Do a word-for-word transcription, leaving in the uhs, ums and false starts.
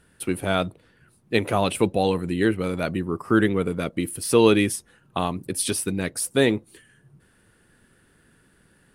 we've had in college football over the years, whether that be recruiting, whether that be facilities. Um, it's just the next thing.